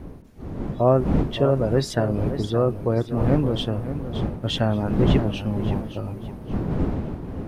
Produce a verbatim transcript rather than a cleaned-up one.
حال چرا برای سرمایه‌گذار باید مهم باشه و شرمنده که با شما موافقم؟